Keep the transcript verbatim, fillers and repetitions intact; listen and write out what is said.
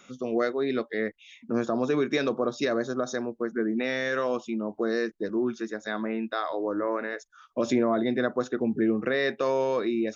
es un juego y lo que nos estamos divirtiendo, pero sí, a veces lo hacemos pues de dinero, o si no pues de dulces, ya sea menta o bolones, o si no alguien tiene pues que cumplir un reto y es